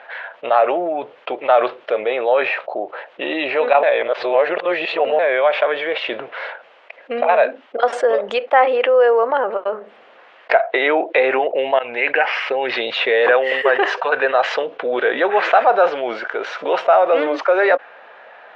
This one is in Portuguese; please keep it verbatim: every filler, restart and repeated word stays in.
Naruto, Naruto também, lógico, e jogava, é, mas lógico, os Digimon eu achava divertido. Cara, nossa, Guitar Hero eu amava. Eu era uma negação, gente, era uma descoordenação pura, e eu gostava das músicas, gostava das hum. músicas, eu ia